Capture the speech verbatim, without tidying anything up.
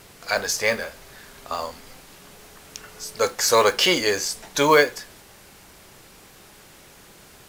I understand that. Um, the, so the key is do it